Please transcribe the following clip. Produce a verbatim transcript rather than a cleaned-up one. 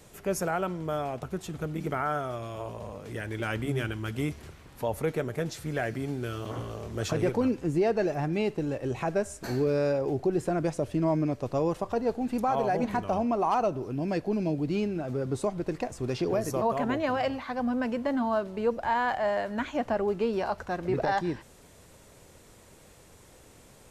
في كاس العالم ما اعتقدش انه كان بيجي معاه يعني لاعبين، يعني لما جه في افريقيا ما كانش فيه لاعبين مشاهير. قد يكون زياده لاهميه الحدث وكل سنه بيحصل فيه نوع من التطور، فقد يكون في بعض اللاعبين حتى هم اللي عرضوا ان هم يكونوا موجودين بصحبه الكاس، وده شيء وارد. هو كمان يا وائل حاجه مهمه جدا، هو بيبقى ناحيه ترويجيه اكتر، بيبقى بالتأكيد.